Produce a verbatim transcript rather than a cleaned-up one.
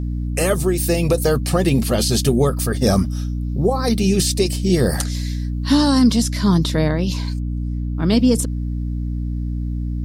everything but their printing presses to work for him. Why do you stick here? Oh, I'm just contrary. Or maybe it's